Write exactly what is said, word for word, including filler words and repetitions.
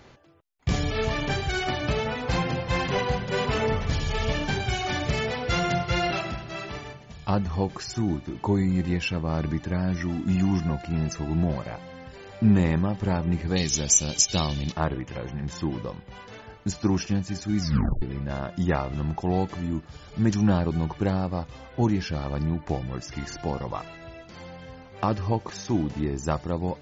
Ad hoc sud koji rješava arbitražu Južnokineskog mora nema pravnih veza sa stalnim arbitražnim sudom. Stručnjaci su izjavili na javnom kolokviju međunarodnog prava o rješavanju pomorskih sporova. Ad hoc sud je zapravo